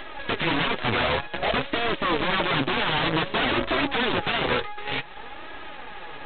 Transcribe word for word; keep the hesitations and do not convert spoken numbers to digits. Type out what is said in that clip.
A few months ago, all stores were available to buy on the site to return the favor.